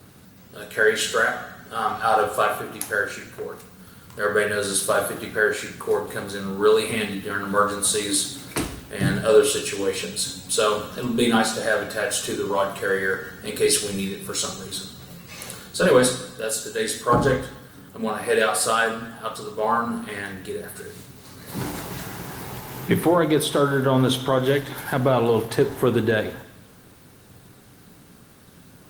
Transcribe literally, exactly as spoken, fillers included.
a carry strap um, out of five fifty parachute cord. Everybody knows this five fifty parachute cord comes in really handy during emergencies and other situations. So it'll be nice to have attached to the rod carrier in case we need it for some reason. So anyways, that's today's project. I'm going to head outside, out to the barn, and get after it. Before I get started on this project, how about a little tip for the day?